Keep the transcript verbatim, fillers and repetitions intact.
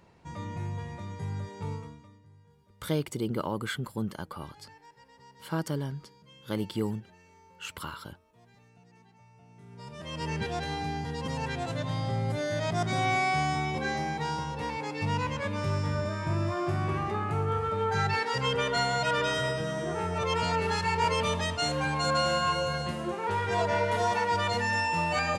prägte den georgischen Grundakkord. Vaterland, Religion, Sprache.